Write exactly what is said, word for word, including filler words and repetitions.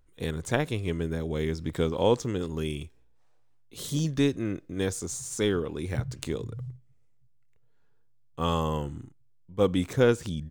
and attacking him in that way is because ultimately he didn't necessarily have to kill them. Um, but because he